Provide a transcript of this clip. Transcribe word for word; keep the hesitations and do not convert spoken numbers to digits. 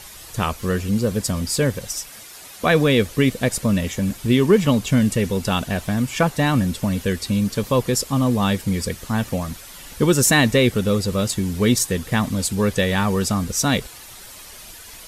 top versions of its own service. By way of brief explanation, the original Turntable dot f m shut down in twenty thirteen to focus on a live music platform. It was a sad day for those of us who wasted countless workday hours on the site.